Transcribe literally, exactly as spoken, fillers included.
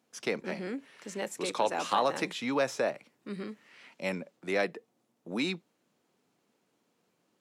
campaign. Because mm-hmm. Netscape was out. It was called was Politics U S A. Mm-hmm. And the we